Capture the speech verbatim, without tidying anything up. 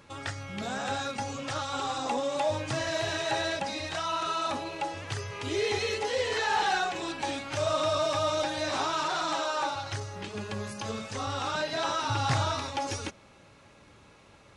मैं गुनाहों में गिरा हूँ, कीजिए मुझको रिहा, मुस्तफा या